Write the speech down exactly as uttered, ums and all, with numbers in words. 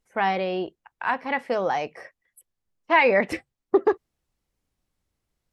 Friday, I kind of feel like tired.